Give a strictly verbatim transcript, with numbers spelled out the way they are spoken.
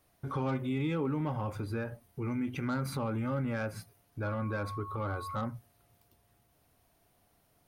به کارگیری علوم حافظه، علومی که من سالیانی است در آن دست به کار هستم